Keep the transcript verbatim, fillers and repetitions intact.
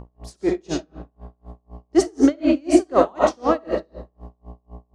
scripture. This is many years ago. I tried it.